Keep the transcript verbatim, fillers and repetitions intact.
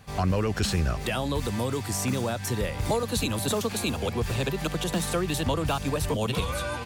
on Moto Casino. Download the Moto Casino app today. Moto Casino is a social casino. Void where prohibited. No purchase necessary. Visit moto dot U S for more details.